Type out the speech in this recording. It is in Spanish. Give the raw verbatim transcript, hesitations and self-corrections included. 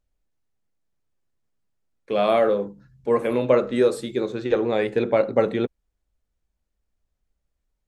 Claro, por ejemplo, un partido así, que no sé si alguna vez viste el, par- el partido